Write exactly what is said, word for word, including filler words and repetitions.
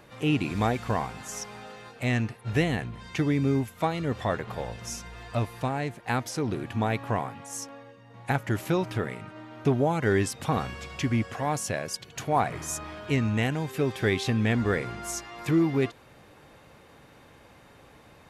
eighty microns. And then to remove finer particles of five absolute microns. After filtering, the water is pumped to be processed twice in nanofiltration membranes, through which